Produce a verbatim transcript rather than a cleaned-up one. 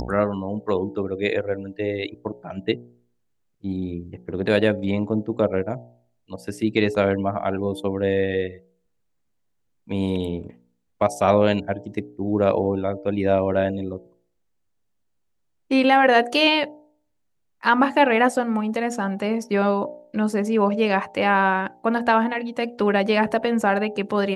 comprar o no un producto, creo que es realmente importante y espero que te vaya bien con tu carrera. No sé si quieres saber más algo sobre mi pasado en arquitectura o la actualidad ahora en el otro. Sí, la verdad que ambas carreras son muy interesantes. Yo no sé si vos llegaste a, cuando estabas en arquitectura, llegaste a pensar de qué podría